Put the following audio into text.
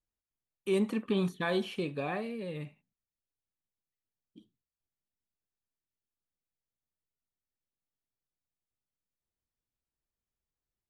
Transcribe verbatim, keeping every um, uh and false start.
Entre pensar e chegar é.